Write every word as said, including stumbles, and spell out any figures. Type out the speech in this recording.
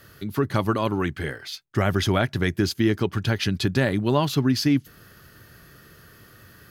for covered auto repairs. Drivers who activate this vehicle protection today will also receive